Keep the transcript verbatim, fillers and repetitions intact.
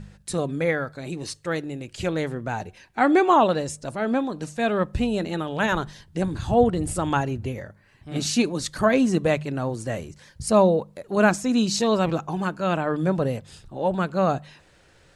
to America. He was threatening to kill everybody. I remember all of that stuff. I remember the federal pen in Atlanta, them holding somebody there. Hmm. And shit was crazy back in those days. So when I see these shows, I be like, oh, my God, I remember that. Oh, my God.